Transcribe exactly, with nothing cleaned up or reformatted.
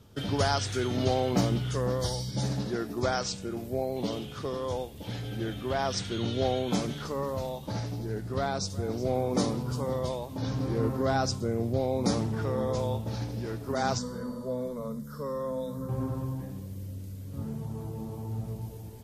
Your grasp it won't uncurl. Your grasp it won't uncurl. Your grasp it won't uncurl. Your grasp it won't uncurl. Your grasp it won't uncurl. Your grasp it won't uncurl.